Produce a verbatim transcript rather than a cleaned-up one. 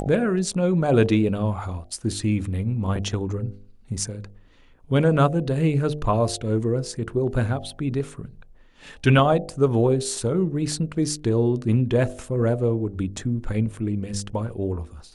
"There is no melody in our hearts this evening, my children," he said. "When another day has passed over us, it will perhaps be different. Tonight the voice so recently stilled in death forever would be too painfully missed by all of us.